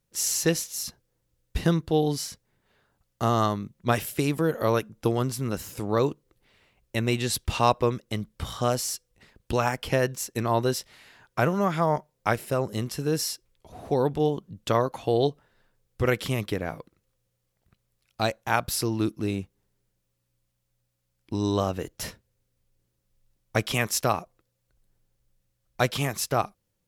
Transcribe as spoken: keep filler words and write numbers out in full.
cysts, pimples. Um, my favorite are like the ones in the throat, and they just pop them, and pus, blackheads, and all this. I don't know how I fell into this horrible dark hole, but I can't get out. I absolutely love it. I can't stop. I can't stop.